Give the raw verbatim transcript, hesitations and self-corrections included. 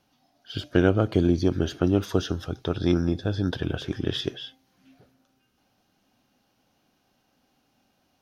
Se esperaba que el idioma español fuese un factor de unidad entre las iglesias.